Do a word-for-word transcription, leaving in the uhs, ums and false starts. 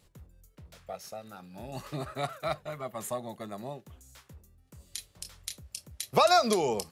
Passar na mão? Vai passar alguma coisa na mão? Valendo!